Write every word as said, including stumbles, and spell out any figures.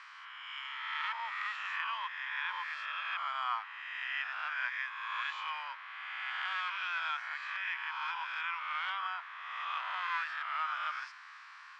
Aquí podemos tener un programa.